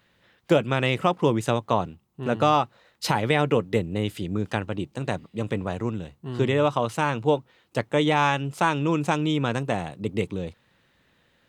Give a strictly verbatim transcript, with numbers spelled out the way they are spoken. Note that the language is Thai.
เกิดมาในครอบครัววิศวกรแล้วก็ฉายแววโดดเด่นในฝีมือการประดิษฐ์ตั้งแต่ยังเป็นวัยรุ่นเลยคือเรียกได้ว่าเขาสร้างพวกจักรยานสร้างนู่นสร้างนี่มาตั้งแต่เด็กๆเลย